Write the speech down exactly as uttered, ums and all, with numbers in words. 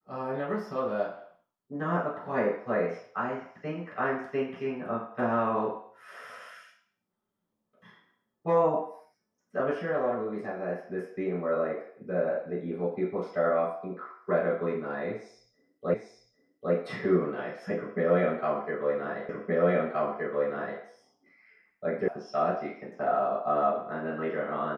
Uh, I never saw that. Not A Quiet Place. I think I'm thinking about well, I'm sure a lot of movies have this this theme where like the the evil people start off incredibly nice, like too nice, like really uncomfortably nice, really uncomfortably nice. Like the facade you can tell, um, and then later on